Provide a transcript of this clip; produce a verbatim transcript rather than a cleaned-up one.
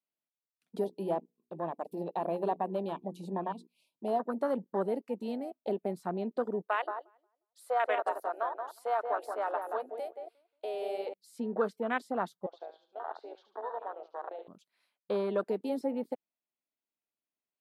yo, y a, bueno, a, partir de, a raíz de la pandemia, muchísimo más, me he dado cuenta del poder que tiene el pensamiento grupal, sea verdad o no, sea cual sea la fuente, eh, sin cuestionarse las cosas, ¿no? Así es un poco como nos barremos. Eh, lo que piensa y dice